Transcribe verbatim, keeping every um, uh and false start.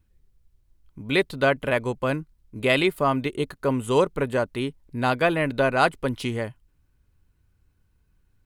Blyth ਦਾ ਟਰੈਗੋਪਨ, galliform ਦੀ ਇੱਕ ਕਮਜ਼ੋਰ ਪ੍ਰਜਾਤੀ, ਨਾਗਾਲੈਂਡ ਦਾ ਰਾਜ ਪੰਛੀ ਹੈ।